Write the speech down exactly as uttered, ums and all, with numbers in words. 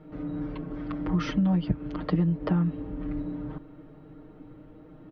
пушной от винта.